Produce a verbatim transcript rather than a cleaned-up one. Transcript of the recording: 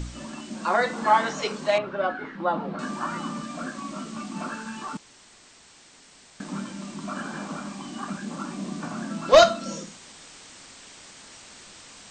I heard promising things about this level.